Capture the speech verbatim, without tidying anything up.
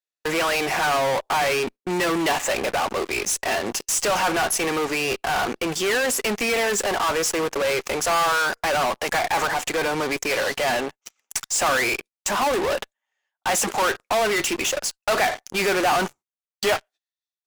revealing how I know nothing about movies and still have not seen a movie um, in years in theaters, and obviously with the way things are, I don't think I ever have to go to a movie theater again. Sorry to Hollywood. I support all of your T V shows. Okay, you go to that one? Yeah.